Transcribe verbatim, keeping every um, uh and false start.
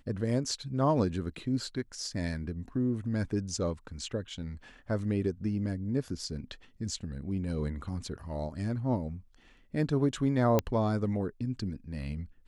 Advanced knowledge of acoustics and improved methods of construction have made it the magnificent instrument we know in concert hall and home, and to which we now apply the more intimate name